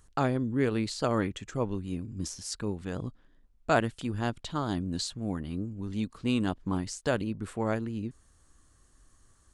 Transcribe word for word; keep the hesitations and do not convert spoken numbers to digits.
I am really sorry to trouble you, Missus Scoville, but if you have time this morning, will you clean up my study before I leave?